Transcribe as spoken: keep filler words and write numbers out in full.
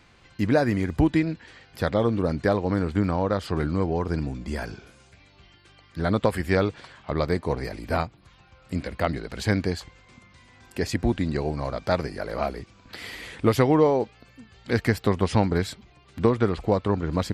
y Vladimir Putin charlaron durante algo menos de una hora sobre el nuevo orden mundial. La nota oficial habla de cordialidad, intercambio de presentes, que si Putin llegó una hora tarde ya le vale. Lo seguro es que estos dos hombres, dos de los cuatro hombres más